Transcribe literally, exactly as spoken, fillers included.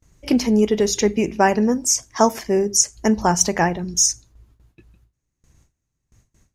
They continue to distribute vitamins, health foods, and plastic items.